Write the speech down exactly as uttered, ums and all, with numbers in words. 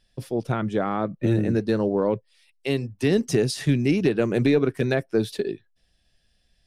a full-time job in, mm-hmm. in the dental world, and dentists who needed them, and be able to connect those two.